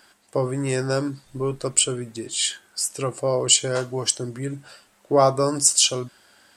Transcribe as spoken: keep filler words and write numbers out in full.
Powinienem był to przewidzieć — strofował się głośno Bill, kładąc strzelbę.